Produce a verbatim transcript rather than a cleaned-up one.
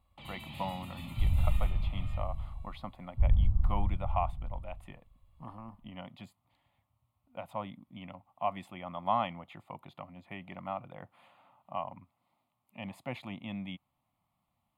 break a bone or you get cut by the chainsaw or something like that, you go to the hospital. That's it. Uh-huh. You know, just that's all you, you know, obviously on the line, what you're focused on is, hey, get them out of there. Um, and especially in the